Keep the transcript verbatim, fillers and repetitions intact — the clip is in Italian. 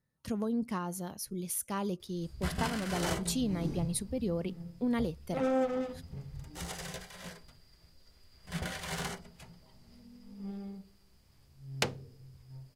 Trovò in casa, sulle scale che portavano dalla cucina ai piani superiori, una lettera.